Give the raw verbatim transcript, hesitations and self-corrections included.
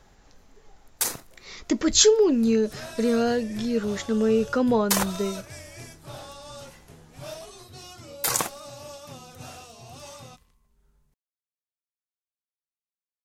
Ты почему не реагируешь на мои команды?